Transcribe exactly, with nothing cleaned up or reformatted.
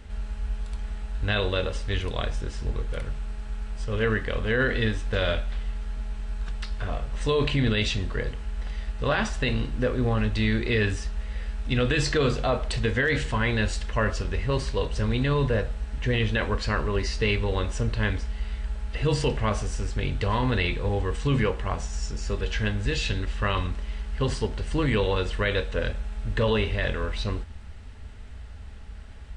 And that'll let us visualize this a little bit better. So there we go. There is the uh, flow accumulation grid. The last thing that we want to do is, you know, this goes up to the very finest parts of the hill slopes, and we know that drainage networks aren't really stable, and sometimes hill slope processes may dominate over fluvial processes. So the transition from hill slope to fluvial is right at the gully head or some